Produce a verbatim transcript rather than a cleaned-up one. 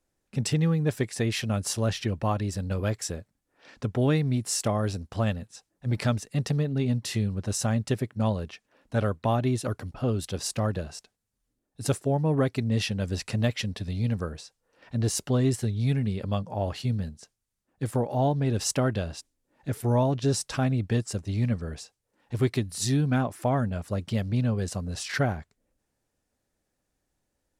Continuing the fixation on celestial bodies and no exit, the boy meets stars and planets and becomes intimately in tune with the scientific knowledge that our bodies are composed of stardust. It's a formal recognition of his connection to the universe and displays the unity among all humans. If we're all made of stardust, if we're all just tiny bits of the universe, if we could zoom out far enough like Gambino is on this track,